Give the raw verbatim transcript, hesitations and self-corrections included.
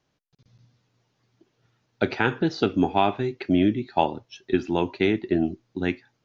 A campus of Mojave Community College is located in Lake